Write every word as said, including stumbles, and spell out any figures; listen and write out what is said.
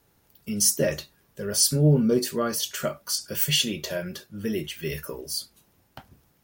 Instead, there are small motorized trucks officially termed village vehicles.